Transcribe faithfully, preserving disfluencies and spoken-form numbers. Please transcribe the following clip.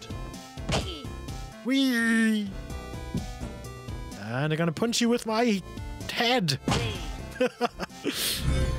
Whee! And I'm gonna punch you with my head.